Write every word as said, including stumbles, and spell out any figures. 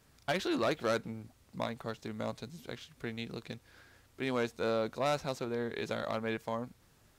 I actually like riding minecarts through mountains. It's actually pretty neat looking. But anyways, the glass house over there is our automated farm.